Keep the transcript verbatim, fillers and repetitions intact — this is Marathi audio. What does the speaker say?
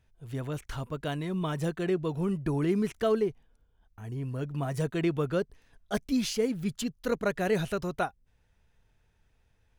व्यवस्थापकाने माझ्याकडे बघून डोळे मिचकावले आणि मग माझ्याकडे बघत अतिशय विचित्र प्रकारे हसत होता.